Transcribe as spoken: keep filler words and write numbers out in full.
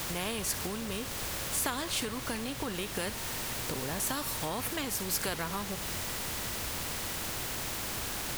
नए स्कूल में साल शुरू करने को लेकर थोड़ा सा खौफ महसूस कर रहा हूँ।